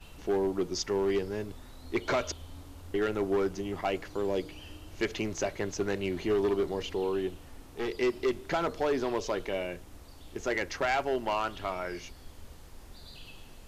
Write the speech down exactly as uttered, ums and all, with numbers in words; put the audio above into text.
forward with the story, and then it cuts. You're in the woods and you hike for like fifteen seconds, and then you hear a little bit more story. And it it, it kind of plays almost like a, it's like a travel montage.